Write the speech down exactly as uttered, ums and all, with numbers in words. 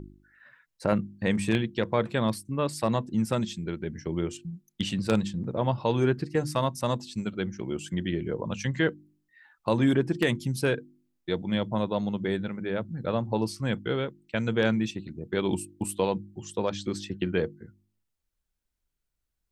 Sen hemşirelik yaparken aslında sanat insan içindir demiş oluyorsun. İş insan içindir ama halı üretirken sanat sanat içindir demiş oluyorsun gibi geliyor bana. Çünkü halı üretirken kimse ya bunu yapan adam bunu beğenir mi diye yapmıyor. Adam halısını yapıyor ve kendi beğendiği şekilde yapıyor ya da us- ustala, ustalaştığı şekilde yapıyor.